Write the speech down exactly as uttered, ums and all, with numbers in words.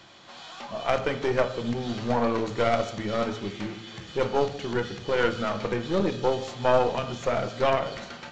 Uh, I think they have to move one of those guys, to be honest with you. They're both terrific players now, but they're really both small, undersized guards.